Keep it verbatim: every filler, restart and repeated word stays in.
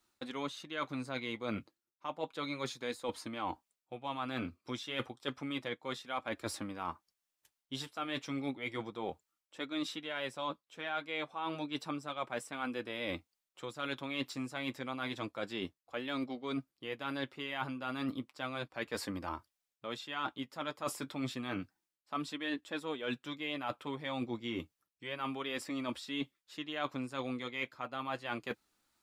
가지로 시리아 군사 개입은 합법적인 것이 될 수 없으며 오바마는 부시의 복제품이 될 것이라 밝혔습니다. 이십삼 일 중국 외교부도 최근 시리아에서 최악의 화학무기 참사가 발생한 데 대해 조사를 통해 진상이 드러나기 전까지 관련국은 예단을 피해야 한다는 입장을 밝혔습니다. 러시아 이타르타스 통신은 삼십 일 최소 열두 개의 나토 회원국이 유엔 안보리의 승인 없이 시리아 군사 공격에 가담하지 않겠다고